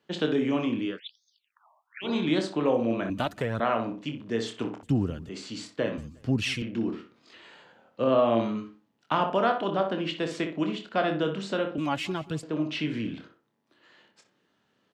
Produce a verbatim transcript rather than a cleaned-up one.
Este de Ion Iliescu. Ion Iliescu, la un moment dat, că era un tip de structură, de sistem, pur și dur, a apărat odată niște securiști care dăduseră cu mașina peste un civil.